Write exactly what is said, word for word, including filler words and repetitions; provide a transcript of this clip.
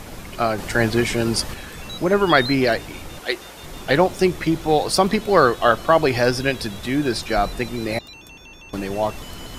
uh, transitions, whatever it might be. I, I, I don't think people. Some people are, are probably hesitant to do this job, thinking they have when they walk